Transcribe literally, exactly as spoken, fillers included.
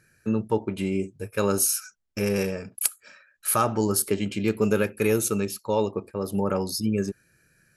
um pouco de daquelas é, fábulas que a gente lia quando era criança na escola, com aquelas moralzinhas.